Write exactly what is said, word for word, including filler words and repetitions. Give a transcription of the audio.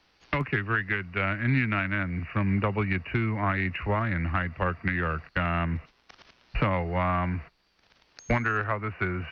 Okay, very good. Uh, N U nine N from W two I H Y in Hyde Park, New York. Um, so, um, wonder how this is.